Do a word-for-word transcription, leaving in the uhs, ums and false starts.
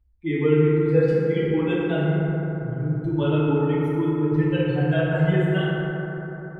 केवळ मी तुझ्याशी नीट बोलत नाही म्हणून तू मला बोर्डिंग स्कूलमध्ये तर घालणार नाहीयेस ना?